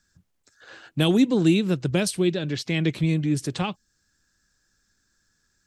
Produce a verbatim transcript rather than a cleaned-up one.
Now, we believe that the best way to understand a community is to talk